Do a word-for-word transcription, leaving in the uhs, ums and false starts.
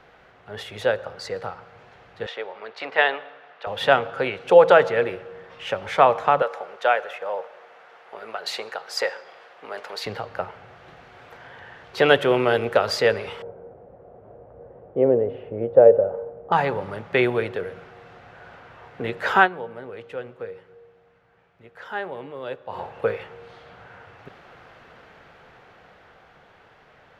而实在感谢他。这是我们今天早上可以坐在这里享受他的同在的时候，我们满心感谢。我们同心祷告。亲爱的主，我们感谢你，因为你实在的爱我们卑微的人，你看我们为尊贵，你看我们为宝贵。